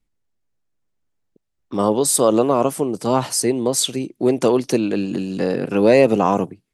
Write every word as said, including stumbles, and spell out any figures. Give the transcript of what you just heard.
ما هو بص، هو اللي انا اعرفه ان طه حسين مصري، وانت قلت ال ال ال الرواية بالعربي.